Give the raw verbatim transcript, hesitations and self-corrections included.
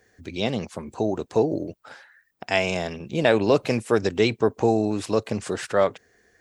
beginning from pool to pool and, you know, looking for the deeper pools, looking for structure.